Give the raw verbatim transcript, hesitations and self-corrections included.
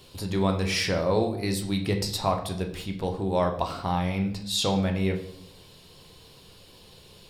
to do on this show is we get to talk to the people who are behind so many of